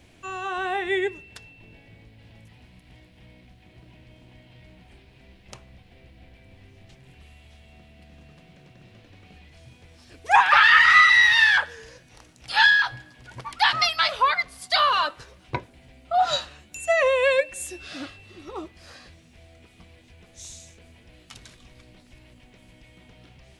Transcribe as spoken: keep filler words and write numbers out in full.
Five. That made my heart stop. Six.